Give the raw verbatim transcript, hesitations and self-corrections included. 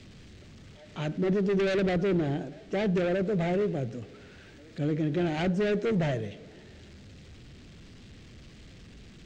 आतमध्ये तो देवाला पाहतो ना, त्याच देवाला तो बाहेरही पाहतो. कारण कारण आत जो आहे तोच बाहेर आहे.